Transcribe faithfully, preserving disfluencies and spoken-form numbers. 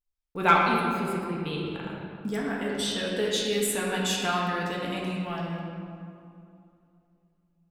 without even physically being there. Yeah, it showed that she is so much stronger than anyone